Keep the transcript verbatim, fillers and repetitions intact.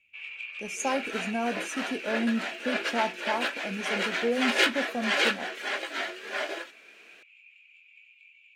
The site is now the city-owned Pritchard Park and is undergoing superfund cleanup.